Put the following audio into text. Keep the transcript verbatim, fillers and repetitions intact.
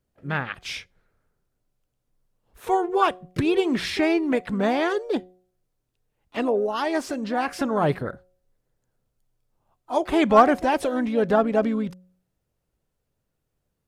match. For what? Beating Shane McMahon? And Elias and Jackson Riker. Okay, bud, if that's earned you a W W E